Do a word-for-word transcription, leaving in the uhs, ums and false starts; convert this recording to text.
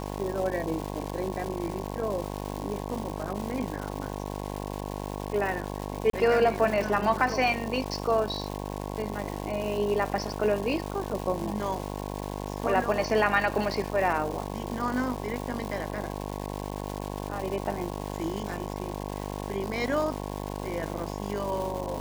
dólares por treinta mililitros y es como para un mes nada más. Claro. ¿Y qué la pones? ¿La mojas en discos y la pasas con los discos o cómo? No. ¿O la pones en la mano como si fuera agua? No, no, directamente a la cara. Ah, directamente. Sí, sí, sí. Primero te rocío